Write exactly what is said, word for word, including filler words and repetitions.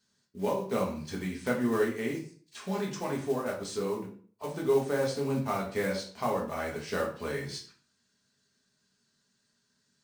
Welcome to the February eighth, twenty twenty-four episode of the Go Fast and Win podcast powered by The Sharp Plays.